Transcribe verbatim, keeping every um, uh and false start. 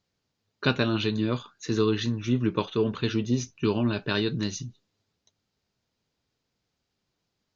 Quant à l'ingénieur, ses origines juives lui porteront préjudice durant la période nazie.